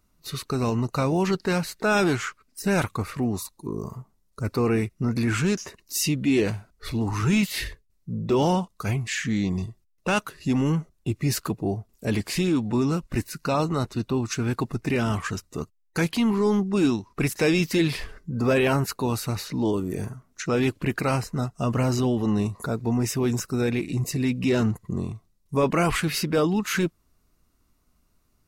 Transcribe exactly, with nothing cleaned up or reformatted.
Иисус сказал: на кого же ты оставишь церковь русскую, которой надлежит тебе служить до кончины? Так ему, епископу Алексею, было предсказано от святого человека патриаршества. Каким же он был? Представитель дворянского сословия, человек прекрасно образованный, как бы мы сегодня сказали, интеллигентный, вобравший в себя лучшие